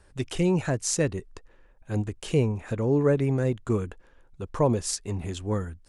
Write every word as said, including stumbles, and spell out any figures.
The king had said it, and the king had already made good the promise in his words.